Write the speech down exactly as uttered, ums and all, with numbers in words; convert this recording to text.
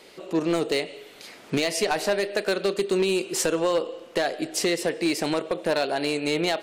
पूर्ण होते. मी अशी आशा व्यक्त करतो की तुम्ही सर्व त्या इच्छेसाठी समर्पक ठराल आणि नेहमी